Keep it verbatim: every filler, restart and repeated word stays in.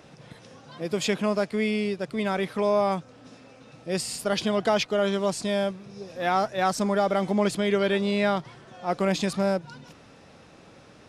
Je to všechno takový, takový narychlo a je strašně velká škoda, že vlastně já, já jsem mu dal branku, mohli jsme jít do vedení a, a konečně jsme